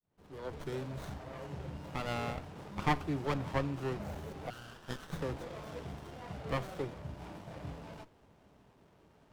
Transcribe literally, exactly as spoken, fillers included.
Philippines, and a happy one hundredth episode birthday.